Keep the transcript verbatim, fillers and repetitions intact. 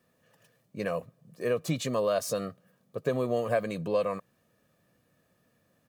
you know, it'll teach him a lesson, but then we won't have any blood on